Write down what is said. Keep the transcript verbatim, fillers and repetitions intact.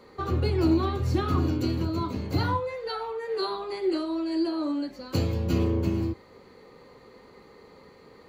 It's been a long time, been a long, lonely, lonely, lonely, lonely, lonely time.